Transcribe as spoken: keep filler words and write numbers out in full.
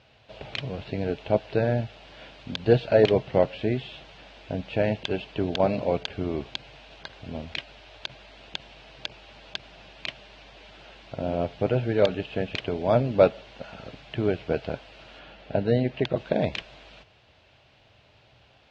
So I think at the top there, disable proxies and change this to one or two. Come on. Uh, for this video I'll just change it to one, but uh, two is better. And then you click OK.